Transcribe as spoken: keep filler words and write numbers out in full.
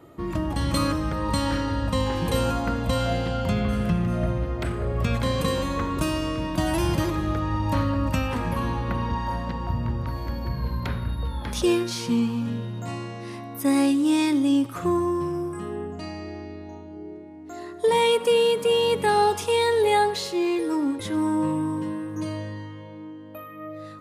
天使在夜里哭，泪滴滴到天亮时露珠。